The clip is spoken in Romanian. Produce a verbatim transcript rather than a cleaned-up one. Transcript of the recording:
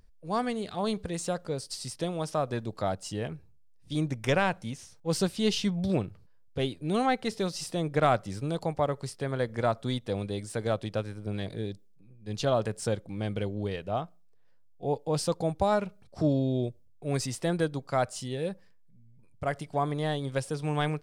oamenii au impresia că sistemul ăsta de educație, fiind gratis, o să fie și bun. Păi nu numai că este un sistem gratis, nu ne compară cu sistemele gratuite, unde există gratuitate din, din celelalte țări membre U E, da? O, o să compar cu un sistem de educație, practic oamenii ăia investesc mult mai mult